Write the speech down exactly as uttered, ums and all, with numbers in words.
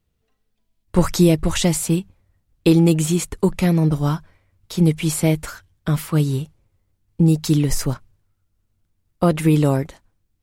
Pour qui est pourchassé, il n'existe aucun endroit qui ne puisse être un foyer, ni qu'il le soit. Audre Lorde.